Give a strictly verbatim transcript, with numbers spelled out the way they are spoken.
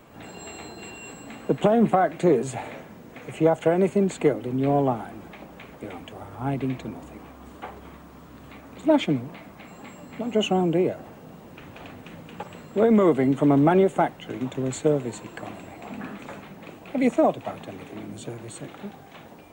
The plain fact is, if you're after anything skilled in your line, you're onto a hiding to nothing. It's national, not just round here. We're moving from a manufacturing to a service economy. Have you thought about anything in the service sector?